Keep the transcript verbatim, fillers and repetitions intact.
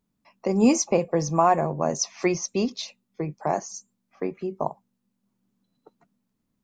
The newspaper's motto was "Free Speech, Free Press, Free People".